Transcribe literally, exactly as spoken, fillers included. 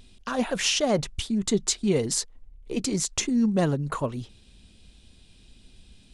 I have shed pewter tears. It is too melancholy.